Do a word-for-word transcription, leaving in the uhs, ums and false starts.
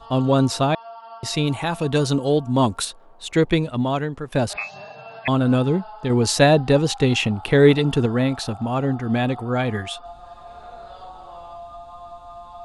On one side, seen half a dozen old monks stripping a modern professor. On another, there was sad devastation carried into the ranks of modern dramatic writers.